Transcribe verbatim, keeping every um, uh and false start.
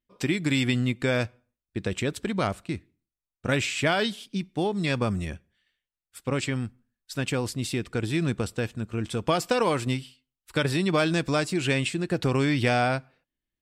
три гривенника, пятачет с прибавки. Прощай и помни обо мне. Впрочем, сначала снеси эту корзину и поставь на крыльцо. Поосторожней! В корзине бальное платье женщины, которую я